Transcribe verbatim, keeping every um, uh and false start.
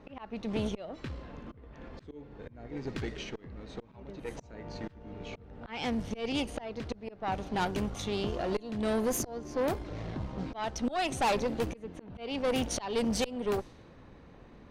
Very happy to be here. So Nagin is a big show, you know, so how much it excites you to do this show? I am very excited to be a part of Nagin three, a little nervous also, but more excited because it's a very very challenging role.